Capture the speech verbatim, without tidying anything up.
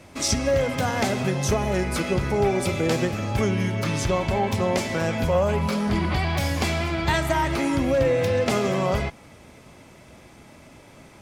She left, I have been trying to compose her, baby. Will you please come on, North Man, for you? As I can wait on the run.